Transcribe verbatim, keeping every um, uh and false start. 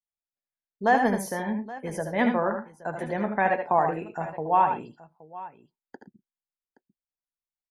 Levinson is a member of the Democratic Party of Hawaii.